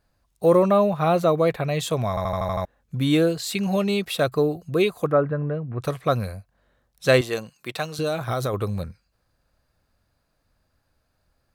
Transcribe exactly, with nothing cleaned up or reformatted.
अरनाव हा जावबाय थानाय समाव, बियो सिंह'नि फिसाखौ बै खदालजोंनो बुथारफ्लाङो जायजों बिथांजोआ हा जावदोंमोन।